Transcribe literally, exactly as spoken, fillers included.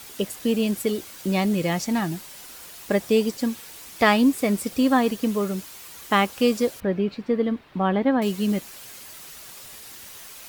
എക്സ്പീരിയൻസിൽ ഞാൻ നിരാശനാണ്. പ്രത്യേകിച്ചും time sensitive ആയിരിക്കുമ്പോഴും package പ്രതീക്ഷിച്ചതിലും വളരെ വൈകിയും എത്തും.